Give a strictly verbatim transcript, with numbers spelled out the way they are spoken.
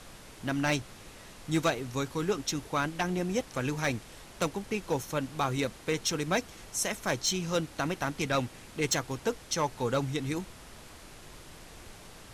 năm nay. Như vậy, với khối lượng chứng khoán đang niêm yết và lưu hành, Tổng công ty cổ phần bảo hiểm Petrolimex sẽ phải chi hơn tám mươi tám tỷ đồng để trả cổ tức cho cổ đông hiện hữu.